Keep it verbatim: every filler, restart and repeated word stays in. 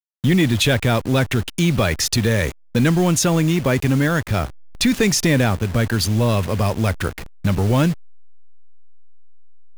You need to check out Lectric E-Bikes today, the number one selling e-bike in America. Two things stand out that bikers love about Lectric. Number one,